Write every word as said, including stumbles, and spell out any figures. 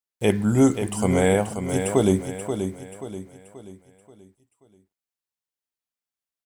Est bleu outre-mer, étoilé.